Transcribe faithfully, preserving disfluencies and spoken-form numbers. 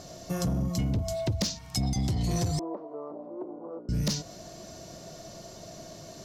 Can't hold on to my pain.